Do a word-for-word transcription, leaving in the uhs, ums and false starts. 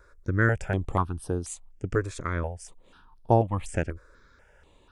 the Maritime Provinces, the British Isles, all were setting.